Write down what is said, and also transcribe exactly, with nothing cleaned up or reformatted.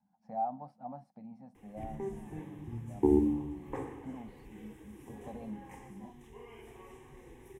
O sea, ambos, ambas experiencias te dan, digamos, eh, plus diferentes, ¿no?